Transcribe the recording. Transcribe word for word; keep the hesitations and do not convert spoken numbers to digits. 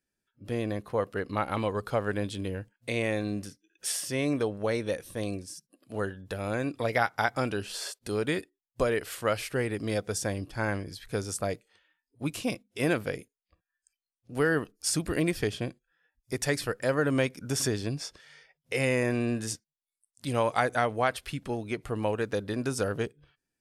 being in corporate, my, I'm a recovered engineer, and seeing the way that things were done, like I, I understood it, but it frustrated me at the same time, is because it's like, we can't innovate. We're super inefficient. It takes forever to make decisions. And, you know, I, I watch people get promoted that didn't deserve it.